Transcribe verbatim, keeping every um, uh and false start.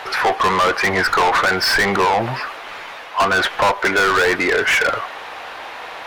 for promoting his girlfriend's singles on his popular radio show.